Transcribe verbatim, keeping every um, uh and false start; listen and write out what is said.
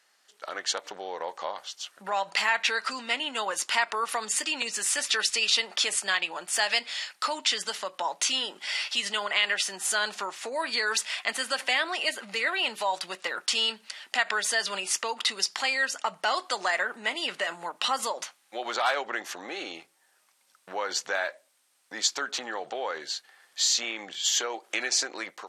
unacceptable at all costs. Rob Patrick, who many know as Pepper from City News' sister station Kiss ninety-one point seven, coaches the football team. He's known Anderson's son for four years and says the family is very involved with their team. Pepper says when he spoke to his players about the letter, many of them were puzzled. What was eye-opening for me was that these thirteen-year-old boys seemed so innocently